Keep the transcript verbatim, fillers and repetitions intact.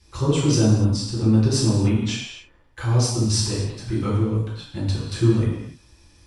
Close resemblance to the medicinal leech caused the mistake to be overlooked until too late.